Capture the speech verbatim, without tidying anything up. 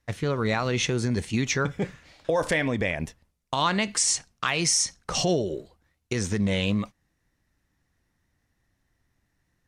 I feel reality shows in the future. Or a family band. Onyx Ice Cold is the name.